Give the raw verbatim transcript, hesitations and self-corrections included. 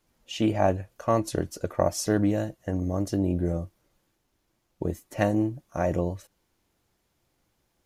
She had concerts across Serbia and Montenegro with Ten Idols.